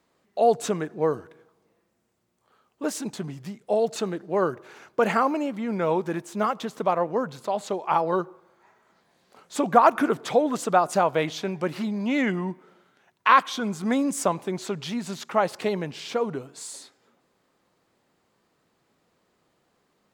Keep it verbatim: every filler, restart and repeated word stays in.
ultimate word. Listen to me, the ultimate word. But how many of you know that it's not just about our words, it's also our... So God could have told us about salvation, but he knew actions mean something, so Jesus Christ came and showed us.